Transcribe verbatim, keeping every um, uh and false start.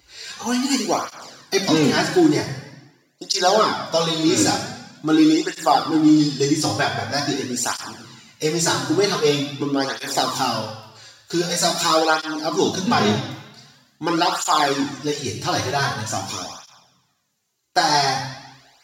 เอาง่ายดีกว่าไอ้พอดแคสต์กูเนี่ยจริงๆแล้วอ่ะตอนรีลิสอ่ะมันรีลิสเป็นฝากมันมีรีลิสสองแบบแบบแรกคือ เอ็ม พี สาม เอ็ม พี สาม กูไม่ทำเองมันมาจากไอ้ซาวด์คลาวด์คือไอ้ซาวด์คลาวด์เวลาอัพโหลดขึ้นไปมันรับไฟล์ละเอียดเท่าไหร่ก็ได้ในซาวด์คลาวด์แต่